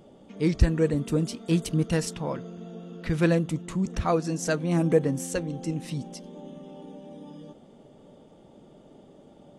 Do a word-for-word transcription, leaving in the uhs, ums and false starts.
eight hundred twenty-eight meters tall, equivalent to two thousand seven hundred seventeen feet.